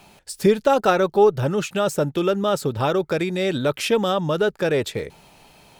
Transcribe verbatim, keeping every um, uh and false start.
સ્થિરતા કારકો ધનુષના સંતુલનમાં સુધારો કરીને લક્ષ્યમાં મદદ કરે છે.